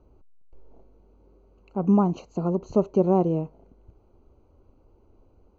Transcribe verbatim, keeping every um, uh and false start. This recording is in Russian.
обманщица голубцов террария